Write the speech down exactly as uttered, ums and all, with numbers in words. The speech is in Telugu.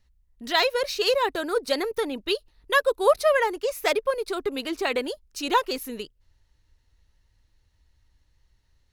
డ్రైవర్ షేర్ ఆటోను జనంతో నింపి, నాకు కూర్చోవడానికి సరిపోని చోటు మిగిల్చాడని చిరాకేసింది.